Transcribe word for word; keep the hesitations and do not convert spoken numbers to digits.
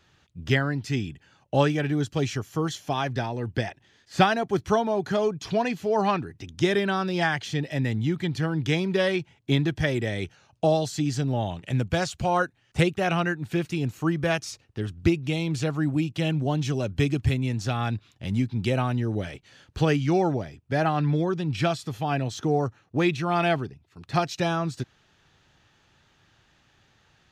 Guaranteed. All you got to do is place your first five dollar bet. Sign up with promo code twenty-four hundred to get in on the action, and then you can turn game day into payday all season long. And the best part, take that one hundred fifty in free bets. There's big games every weekend, ones you'll have big opinions on, and you can get on your way. Play your way. Bet on more than just the final score. Wager on everything from touchdowns to